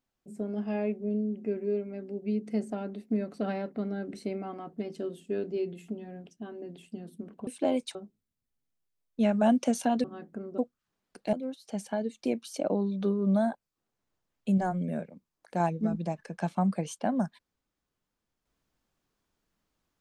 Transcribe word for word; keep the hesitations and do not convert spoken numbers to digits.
İnsanı her gün görüyorum ve bu bir tesadüf mü yoksa hayat bana bir şey mi anlatmaya çalışıyor diye düşünüyorum. Sen ne düşünüyorsun bu Tesadüflere çok, konuda? ya ben tesadüf Hakkında. çok daha doğrusu tesadüf diye bir şey olduğuna inanmıyorum. Galiba Hı. bir dakika kafam karıştı ama